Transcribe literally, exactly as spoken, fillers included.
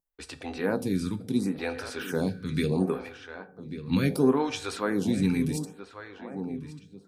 Стипендиата из рук президента США в Белом доме. Майкл Роуч за свои жизненные достижения